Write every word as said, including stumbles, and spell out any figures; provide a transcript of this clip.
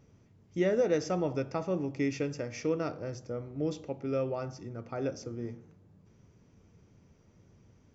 He added that some of the tougher vocations have shown up as the most popular ones in a pilot survey